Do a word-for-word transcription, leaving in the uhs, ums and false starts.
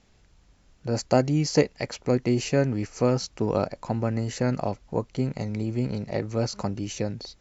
the study said exploitation refers to A combination of working and living in adverse conditions